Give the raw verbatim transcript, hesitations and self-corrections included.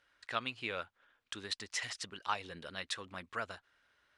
coming here to this detestable island, and I told my brother,